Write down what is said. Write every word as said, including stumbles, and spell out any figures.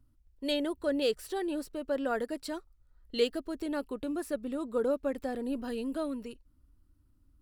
నేను కొన్ని extra news పేపర్లు అడగొచ్చా? లేకపోతే నా కుటుంబ సభ్యులు గొడవ పడతారని భయంగా ఉంది.